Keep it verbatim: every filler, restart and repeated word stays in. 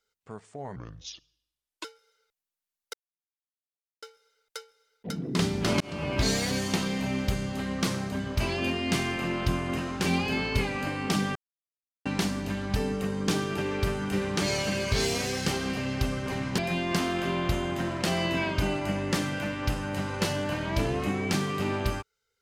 Performance.